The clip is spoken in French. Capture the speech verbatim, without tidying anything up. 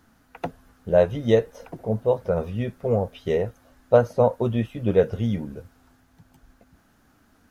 La Villette comporte un vieux pont en pierre passant au-dessus de la Drioule.